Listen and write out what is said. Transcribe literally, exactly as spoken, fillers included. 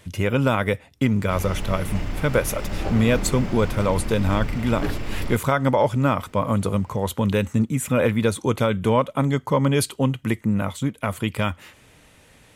Die Lage im Gazastreifen verbessert. Mehr zum Urteil aus Den Haag gleich. Wir fragen aber auch nach bei unserem Korrespondenten in Israel, wie das Urteil dort angekommen ist, und blicken nach Südafrika.